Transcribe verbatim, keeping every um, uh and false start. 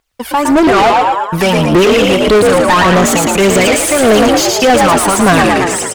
faz melhor, vender e representar a nossa empresa excelente e as nossas marcas.